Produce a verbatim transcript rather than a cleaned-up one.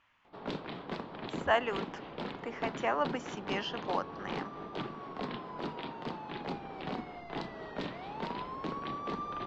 салют ты хотела бы себе животные